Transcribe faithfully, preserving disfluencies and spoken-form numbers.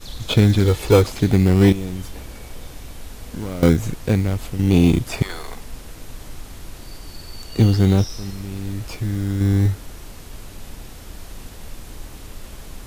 The change of the flux through the meridians was enough for me to, it was enough for me to